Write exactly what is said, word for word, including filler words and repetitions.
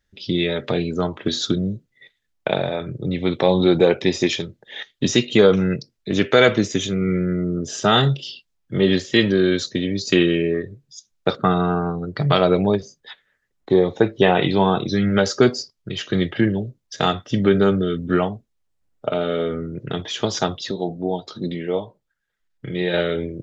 qui est euh, par exemple Sony, euh, au niveau de, par exemple, de, de la PlayStation. Je sais que euh, j'ai pas la PlayStation cinq, mais je sais de ce que j'ai vu, c'est certains camarades à moi que en fait il y a, ils ont un- ils ont une mascotte, mais je connais plus le nom. C'est un petit bonhomme euh, blanc. Euh, un- je pense que c'est un petit robot, un truc du genre. Mais euh,